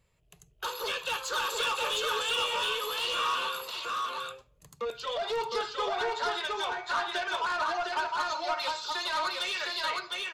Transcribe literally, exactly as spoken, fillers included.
Get that trash off of me, you idiot! You just do what I tell you to do! God damn it, I wouldn't be in it!